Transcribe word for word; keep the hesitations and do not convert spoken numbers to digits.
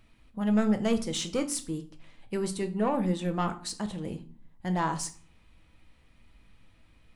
When a moment later she did speak, it was to ignore his remarks utterly and ask,